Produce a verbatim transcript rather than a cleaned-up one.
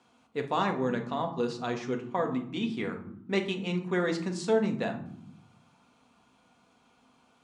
If I were an accomplice, I should hardly be here, making inquiries concerning them.